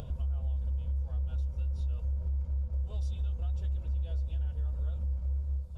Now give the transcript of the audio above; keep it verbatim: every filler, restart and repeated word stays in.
don't know how long it'll be before I mess with it, so we'll see though, but I'll check in with you guys again out here on the road.